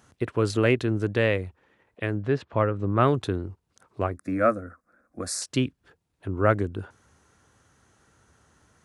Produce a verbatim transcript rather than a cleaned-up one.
It was late in the day, and this part of the mountain, like the other, was steep and rugged.